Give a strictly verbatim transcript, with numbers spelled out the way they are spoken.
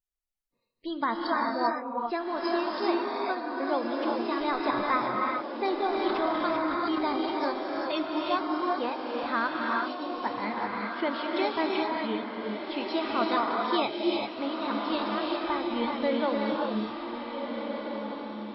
并把蒜末、姜末切碎，放入肉泥中加料搅拌，在肉泥中放入鸡蛋丝、黑胡椒、盐、糖、青粉，转成蒸拌均匀，取切好的薄片，每两片均拌匀分肉泥。